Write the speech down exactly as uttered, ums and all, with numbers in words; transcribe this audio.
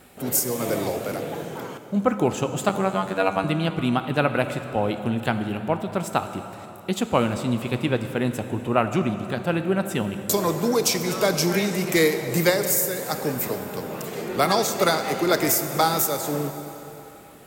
dell'opera. Un percorso ostacolato anche dalla pandemia prima e dalla Brexit poi, con il cambio di rapporto tra stati. E c'è poi una significativa differenza cultural-giuridica tra le due nazioni. Sono due civiltà giuridiche diverse a confronto. La nostra è quella che si basa su un